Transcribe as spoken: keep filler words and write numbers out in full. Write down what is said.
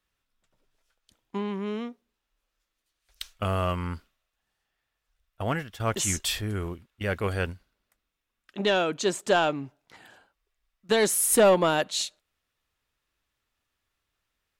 Mm-hmm. Um, I wanted to talk to you too. Yeah, go ahead. No, just um, there's so much